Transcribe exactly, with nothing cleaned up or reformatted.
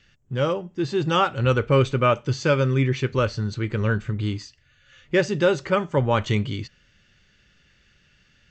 No, this is not another post about the seven leadership lessons we can learn from geese. Yes, it does come from watching geese.